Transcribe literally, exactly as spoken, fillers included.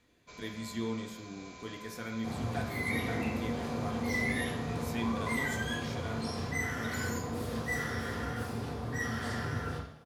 previsioni su quelli che saranno i risultati, i risultati che quanto sembra non si conosceranno.